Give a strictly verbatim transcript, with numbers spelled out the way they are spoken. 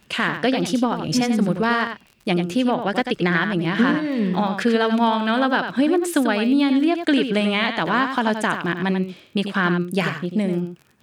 ค่ะก็อย่างที่บอกอย่างเช่นสมมติว่าอย่างที่บอกว่ากระติกน้ำอย่างเงี้ยค่ะอ๋อคือเรามองเนาะเราแบบเฮ้ยมันสวยเนียนเรียบกริบอะไรเงี้ยแต่ว่าพอเราจับอ่ะมันมีความหยาบนิดนึง